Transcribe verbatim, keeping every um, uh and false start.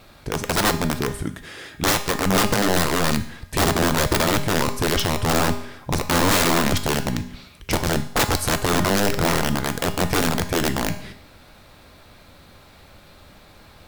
Ez, ez adamitől függ. Láttam, hogy mondtam olyan tényleg, például nekem a céges autóval az olyan és tényleg csak az egy kapacitálóban, arra meg egy tényleg tényleg van.